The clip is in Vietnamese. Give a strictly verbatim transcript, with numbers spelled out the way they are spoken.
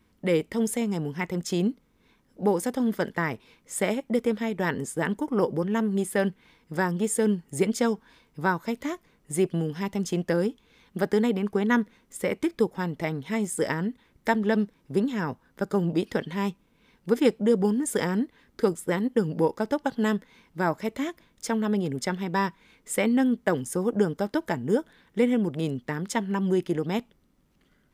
Để thông xe ngày hai tháng chín, Bộ Giao thông Vận tải sẽ đưa thêm hai đoạn dự án quốc lộ bốn mươi lăm Nghi Sơn và Nghi Sơn - Diễn Châu vào khai thác dịp mùng hai tháng chín tới, và từ nay đến cuối năm sẽ tiếp tục hoàn thành hai dự án Cam Lâm - Vĩnh Hảo và cầu Mỹ Thuận hai, với việc đưa bốn dự án thuộc dự án đường bộ cao tốc Bắc Nam vào khai thác trong năm hai nghìn không trăm hai mươi ba sẽ nâng tổng số đường cao tốc cả nước lên hơn một nghìn tám trăm năm mươi ki lô mét.